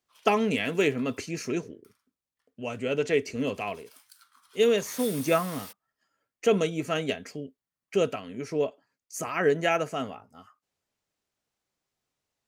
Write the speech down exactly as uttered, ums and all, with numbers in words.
当年为什么批《水浒》，我觉得这挺有道理的。因为宋江啊，这么一番演出，这等于说砸人家的饭碗啊。